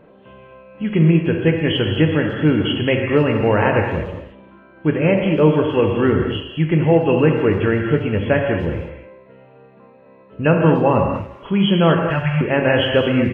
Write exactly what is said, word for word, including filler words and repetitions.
You can meet the thickness of different foods to make grilling more adequate. With anti-overflow grooves, you can hold the liquid during cooking effectively. Number one. Cuisinart W M S W